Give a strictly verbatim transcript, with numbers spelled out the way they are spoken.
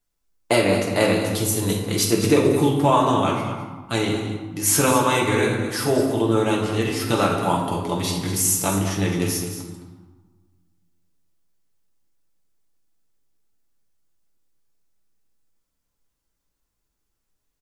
Evet, evet, kesinlikle. İşte bir de okul puanı var. Hani bir sıralamaya göre şu okulun öğrencileri şu kadar puan toplamış gibi bir sistem düşünebilirsin.